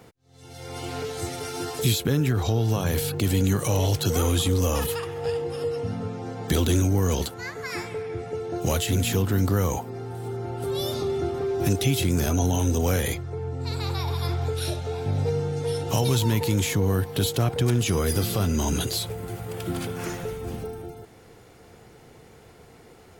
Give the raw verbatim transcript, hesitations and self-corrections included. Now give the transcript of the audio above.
You spend your whole life giving your all to those you love, building a world, watching children grow, and teaching them along the way. Always making sure to stop to enjoy the fun moments.